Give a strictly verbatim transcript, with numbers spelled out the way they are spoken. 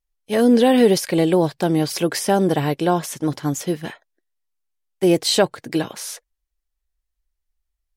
Jag undrar hur det skulle låta om jag slog sönder det här glaset mot hans huvud. Det är ett tjockt glas.